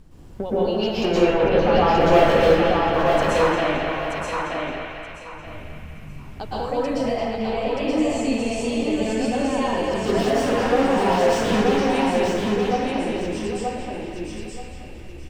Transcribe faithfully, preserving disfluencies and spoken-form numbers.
What we need to do is find a way what's happening. What's happening. According to the according to the C D C, there is no status to just the coronavirus.